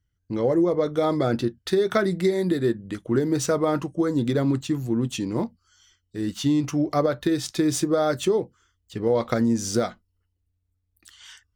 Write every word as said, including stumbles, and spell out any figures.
nga waliwo abagamba nti etteeka ligenderedde kulemesa abantu kwenyigira mu kivvulu kino, ekintu abateesiteesi baakyo kye bawakanyizza.